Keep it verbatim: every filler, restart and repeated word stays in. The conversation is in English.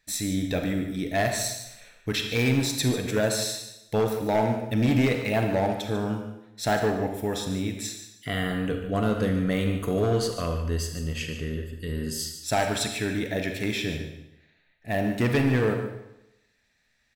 C W E S, which aims to address both long, immediate and long-term cyber workforce needs. And one of the main goals of this initiative is cybersecurity education. And given your